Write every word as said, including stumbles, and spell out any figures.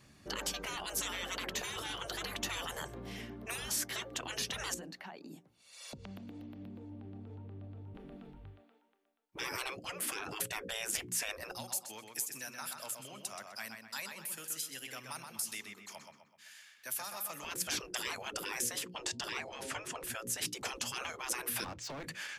Artikel unsere Redakteure und Redakteurinnen. Nur Skript und Stimme sind K I. Bei einem Unfall auf der B siebzehn in Augsburg ist in der Nacht auf Montag ein einundvierzigjähriger Mann ums Leben gekommen. Der Fahrer verlor zwischen drei Uhr dreißig und drei Uhr fünfundvierzig die Kontrolle über sein Fahrzeug